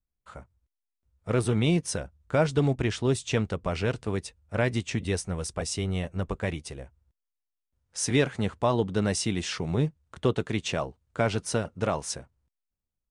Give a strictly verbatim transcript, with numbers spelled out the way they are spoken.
Разумеется, каждому пришлось чем-то пожертвовать ради чудесного спасения на покорителя. С верхних палуб доносились шумы, кто-то кричал, кажется, дрался.